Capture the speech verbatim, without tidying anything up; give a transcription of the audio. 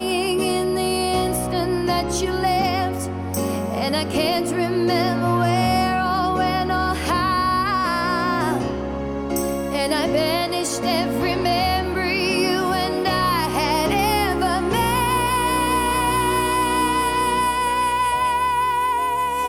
in the instant that you left, and I can't remember where or when or how, and I banished every memory you and I had ever made.